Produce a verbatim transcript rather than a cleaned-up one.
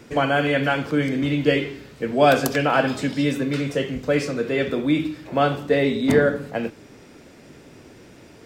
My nine A M not including the meeting date. It was. Agenda item two B is the meeting taking place on the day of the week, month, day, year, and the